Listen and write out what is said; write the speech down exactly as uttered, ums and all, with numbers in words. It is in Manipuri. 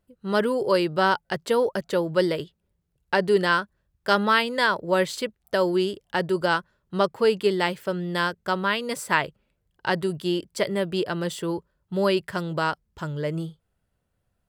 ꯃꯔꯨꯑꯣꯏꯕ ꯑꯆꯧ ꯑꯆꯧꯕ ꯂꯩ, ꯑꯗꯨꯅ ꯀꯃꯥꯏꯅ ꯋꯔꯁꯤꯞ ꯇꯧꯢ ꯑꯗꯨꯒ ꯃꯈꯣꯏꯒꯤ ꯂꯥꯏꯐꯝꯅ ꯀꯃꯥꯏꯅ ꯁꯥꯏ, ꯑꯗꯨꯒꯤ ꯆꯠꯅꯕꯤ ꯑꯃꯁꯨ ꯃꯣꯏ ꯈꯪꯕ ꯐꯪꯂꯅꯤ꯫